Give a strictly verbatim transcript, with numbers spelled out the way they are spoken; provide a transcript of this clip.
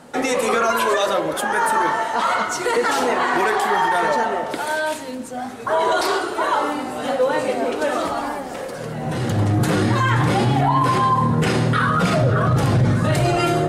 띠 대결하는 걸로 하자고, 춤 배틀을. 아, 괜찮네요. 노래 키고 기다려. 괜찮네요. 아, 진짜. 너에게 대결.